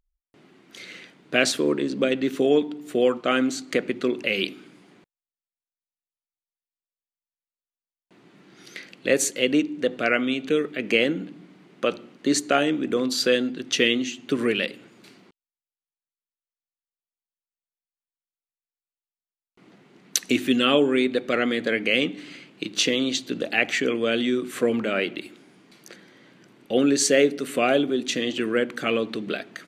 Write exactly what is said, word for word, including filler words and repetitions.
Password is by default four times capital A. Let's edit the parameter again, but this time we don't send a change to relay. If you now read the parameter again, it changed to the actual value from the I D. Only save to file will change the red color to black.